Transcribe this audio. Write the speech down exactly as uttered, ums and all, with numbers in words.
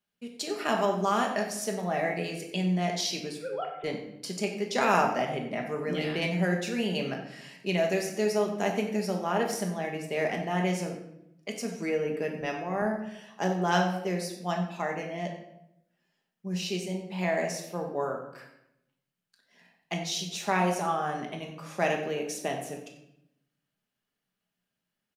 You do have a lot of similarities in that she was reluctant to take the job that had never really Yeah. been her dream. You know, there's there's a I think there's a lot of similarities there, and that is a it's a really good memoir. I love there's one part in it where she's in Paris for work and she tries on an incredibly expensive